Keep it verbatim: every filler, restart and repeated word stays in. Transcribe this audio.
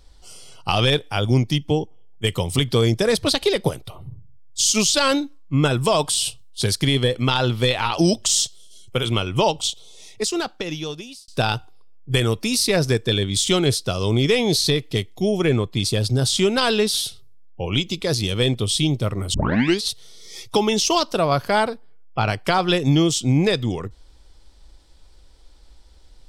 haber algún tipo de conflicto de interés. Pues aquí le cuento. Susan Malvox, se escribe Malveaux, pero es Malvox, es una periodista de noticias de televisión estadounidense que cubre noticias nacionales, políticas y eventos internacionales. Comenzó a trabajar para Cable News Network.